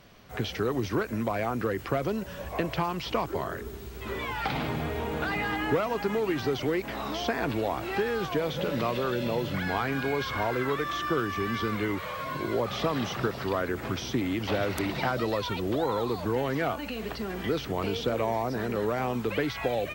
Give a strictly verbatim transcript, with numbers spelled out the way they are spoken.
Orchestra was written by Andre Previn and Tom Stoppard. Well, at the movies this week, Sandlot is just another in those mindless Hollywood excursions into what some scriptwriter perceives as the adolescent world of growing up. This one is set on and around the baseball